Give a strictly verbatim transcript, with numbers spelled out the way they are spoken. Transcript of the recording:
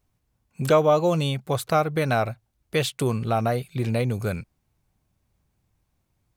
गावबा-गावनि poster, बेनार, पेस्टुन लानाय लिरनाय नुगोन।